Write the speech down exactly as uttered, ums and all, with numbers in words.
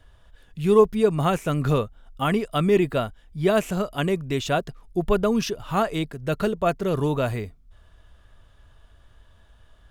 युरोपीय महासंघ आणि अमेरिका यासह अनेक देशात उपदंश हा एक दखलपात्र रोग आहे.